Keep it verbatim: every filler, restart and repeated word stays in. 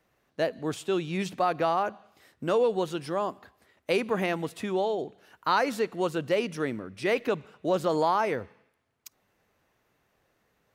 that were still used by God. Noah was a drunk. Abraham was too old. Isaac was a daydreamer. Jacob was a liar.